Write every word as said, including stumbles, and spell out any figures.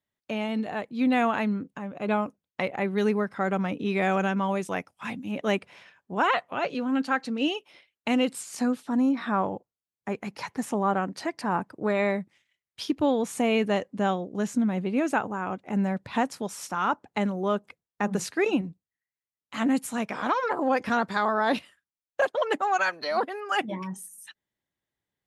And, uh, you know, I'm I I don't I I really work hard on my ego, and I'm always like, "Why me?" Like, "What? What? You wanna talk to me?" And it's so funny how I I get this a lot on TikTok where people will say that they'll listen to my videos out loud, and their pets will stop and look at the Mm. screen. And it's like, I don't know what kind of power I I don't know what I'm doing, like Yes.